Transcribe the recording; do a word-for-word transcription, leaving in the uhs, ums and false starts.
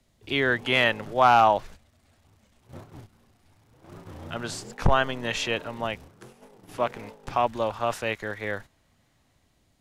Here again. Wow. I'm just climbing this shit. I'm like fucking Pablo Huffaker here.